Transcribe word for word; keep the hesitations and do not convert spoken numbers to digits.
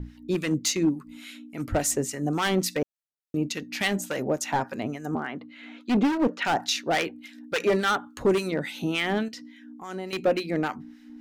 even two impresses in the mind space. You need to translate what's happening in the mind. You do with touch, right? But you're not putting your hand on anybody. You're not